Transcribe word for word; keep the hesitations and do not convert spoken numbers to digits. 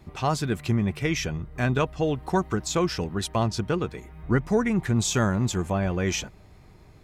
positive communication, and uphold corporate social responsibility. Reporting concerns or violations